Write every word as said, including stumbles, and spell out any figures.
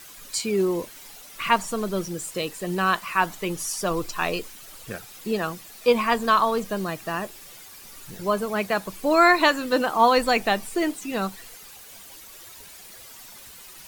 to have some of those mistakes and not have things so tight. Yeah. You know, it has not always been like that. Yeah. It wasn't like that before. Hasn't been always like that since, you know.